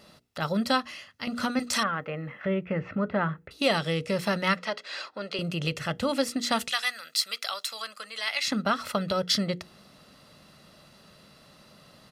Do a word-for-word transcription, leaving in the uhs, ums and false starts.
Darunter ein Kommentar, den Rilkes Mutter Pia Rilke vermerkt hat und den die Literaturwissenschaftlerin und Mitautorin Gunilla Eschenbach vom Deutschen Literatur